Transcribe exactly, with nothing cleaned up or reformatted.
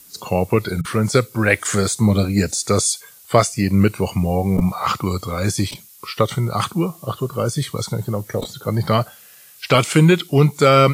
das Corporate Influencer Breakfast moderiert, das fast jeden Mittwochmorgen um acht Uhr dreißig stattfindet. acht Uhr? acht Uhr dreißig? Weiß gar nicht genau, glaubst du gar nicht da. Stattfindet. Und äh,